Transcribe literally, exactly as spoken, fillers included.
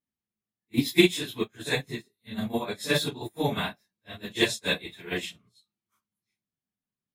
These features were presented in a more accessible format than the Jester iterations.